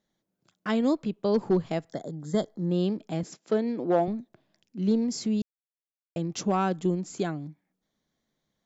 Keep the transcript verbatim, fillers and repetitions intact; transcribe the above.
I know people who have the exact name as Fann Wong Lim Swee and Chua Joon Siang